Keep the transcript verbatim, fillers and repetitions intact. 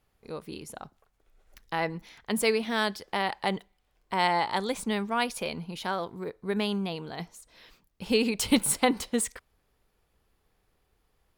your views are. Um, and so we had uh, an uh, a listener write in, who shall re- remain nameless, who did send us